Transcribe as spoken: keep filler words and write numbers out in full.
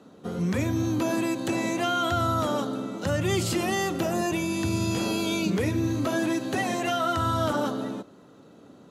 मिंबर तेरा अर्शे बरी, मिंबर तेरा